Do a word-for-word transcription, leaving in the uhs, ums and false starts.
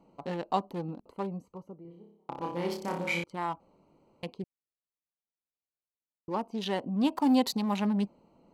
o tym Twoim sposobie podejścia do życia, jakiej sytuacji, że niekoniecznie możemy mieć